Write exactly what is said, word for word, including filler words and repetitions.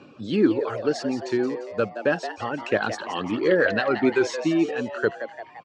You are listening to the best podcast on the air, and that would be the Steve and Krip